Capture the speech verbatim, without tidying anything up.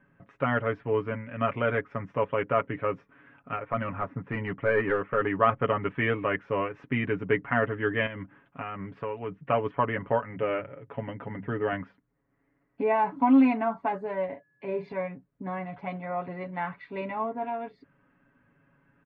start, I suppose, in, in athletics and stuff like that, because uh, if anyone hasn't seen you play, you're fairly rapid on the field, like, so speed is a big part of your game. Um, so it was that was probably important uh, coming coming through the ranks. Yeah, funnily enough, as a eight or nine or ten year old, I didn't actually know that I would